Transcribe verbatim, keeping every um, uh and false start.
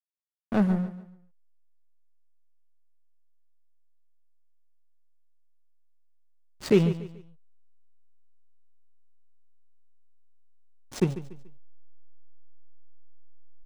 Uhum. Sim, sim.